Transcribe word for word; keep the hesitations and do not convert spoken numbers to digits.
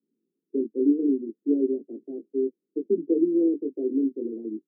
El polígono industrial de Apataque es un polígono totalmente legalizado.